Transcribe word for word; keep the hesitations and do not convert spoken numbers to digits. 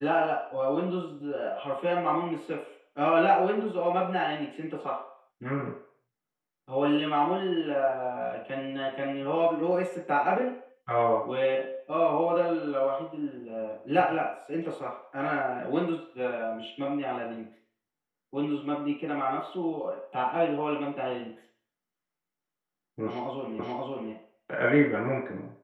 لا لا، ويندوز حرفيا معمول من الصفر. اه لا، ويندوز اه مبني على لينكس، انت صح. امم. هو اللي معمول آه، كان كان اللي هو الاو اس بتاع ابل. اه. و اه هو ده الوحيد ال... لا لا، انت صح. انا ويندوز آه، مش مبني على لينكس. ويندوز مبني كده مع نفسه، بتاع ابل هو اللي مبني على لينكس. مش انا اظن انا اظن يعني. تقريبا ممكن.